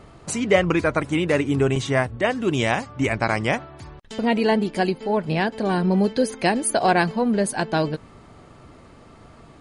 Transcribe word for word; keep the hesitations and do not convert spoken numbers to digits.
Dan berita terkini dari Indonesia dan dunia, di antaranya pengadilan di California telah memutuskan seorang homeless atau